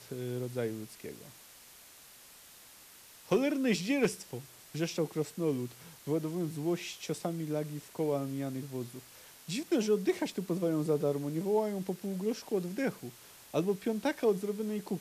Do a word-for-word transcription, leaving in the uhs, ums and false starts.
rodzaju ludzkiego. Cholerne zdzierstwo! Wrzeszczał krasnolud, wyładowując złość ciosami lagi w koła mijanych wozów. Dziwne, że oddychać tu pozwalają za darmo, nie wołają po półgroszku od wdechu, albo piątaka od zrobionej kupy.